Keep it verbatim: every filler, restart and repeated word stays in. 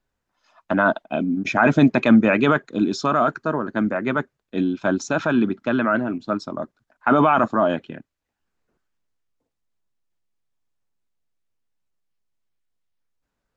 انا مش عارف انت كان بيعجبك الاثاره اكتر ولا كان بيعجبك الفلسفه اللي بيتكلم عنها المسلسل اكتر؟ حابب اعرف رايك يعني.